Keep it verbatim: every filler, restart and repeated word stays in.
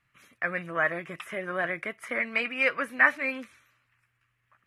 And when the letter gets here, the letter gets here, and maybe it was nothing.